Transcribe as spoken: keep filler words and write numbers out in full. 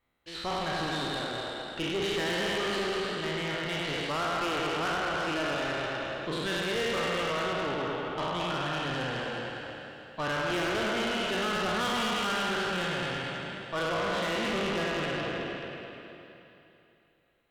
शौक महसूस होता है कि जिस शायरी को मैंने अपने जज्बात के इजहार का वसीला बनाया उसमें मेरे पढ़ने वालों को अपनी कहानी नजर आई। और अब ये आदत है कि जहाँ जहाँ भी इंसान रस्तियाँ हैं और वहाँ शायरी हो जाती है